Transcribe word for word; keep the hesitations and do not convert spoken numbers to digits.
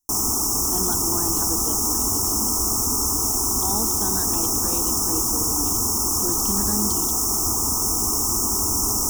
and let Warren have a bit more independence. All summer I had prayed and prayed for Warren, for his kindergarten teacher.